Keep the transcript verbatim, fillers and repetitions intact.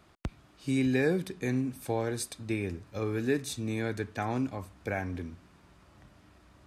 He lived in Forest Dale, a village near the town of Brandon.